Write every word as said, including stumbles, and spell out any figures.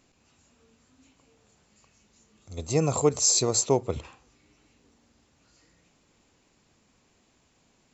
где находится севастополь